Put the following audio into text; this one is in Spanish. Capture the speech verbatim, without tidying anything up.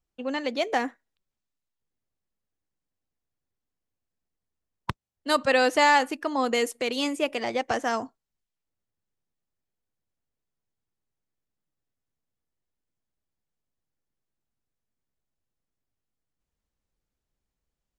¿Alguna leyenda? No, pero o sea, así como de experiencia que le haya pasado.